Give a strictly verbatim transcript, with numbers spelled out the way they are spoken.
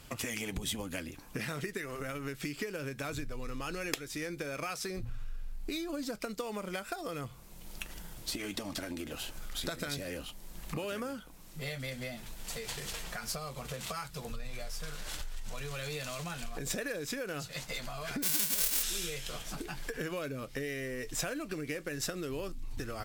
Este que le pusimos Cali. Viste, me fijé los detallitos. Bueno, Manuel, el presidente de Racing. Y hoy ya están todos más relajados, ¿no? Sí, hoy estamos tranquilos. Sí, gracias a Dios. ¿Vos, Emma? Bien, bien, bien. Sí, sí. Cansado, corté el pasto como tenía que hacer. Volvimos a la vida normal nomás. ¿En serio? ¿Sí o no? Sí, más bueno. Y esto. eh, bueno, eh, ¿sabés lo que me quedé pensando de vos? Te lo